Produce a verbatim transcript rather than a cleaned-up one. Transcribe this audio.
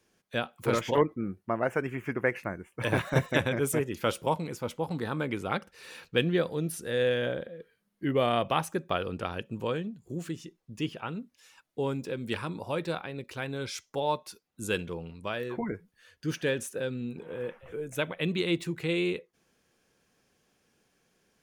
Ja, Oder Stunden. Man weiß ja nicht, wie viel du wegschneidest. Das ist richtig. Versprochen ist versprochen. Wir haben ja gesagt, wenn wir uns äh, über Basketball unterhalten wollen, rufe ich dich an. Und ähm, wir haben heute eine kleine Sportsendung, weil cool. du stellst, ähm, äh, sag mal, N B A zwei K